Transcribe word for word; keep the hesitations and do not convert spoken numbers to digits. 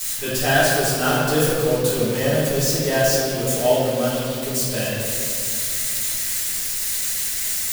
The task was not difficult to a man of his sagacity with all the money he could spend.